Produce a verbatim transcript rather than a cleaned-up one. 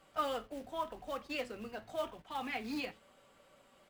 เออกูโคตรกับโคตรเหี้ยส่วนมึงกับโคตรกับพ่อแม่เหี้ย